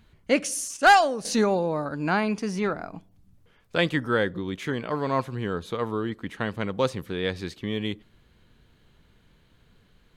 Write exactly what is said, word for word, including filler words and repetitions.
Excelsior! Nine to zero. Thank you, Greg. We'll be cheering everyone on from here. So every week we try and find a blessing for the A I C S community.